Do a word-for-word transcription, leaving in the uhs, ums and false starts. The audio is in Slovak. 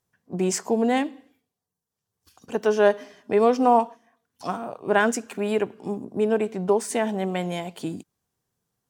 výskumne, pretože my možno v rámci queer minority dosiahneme nejaký